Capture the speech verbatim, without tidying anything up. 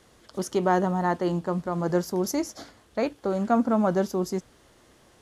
उसके बाद हमारा आता है income from other sources, right. तो इनकम फ्रॉम अदर सोर्सेज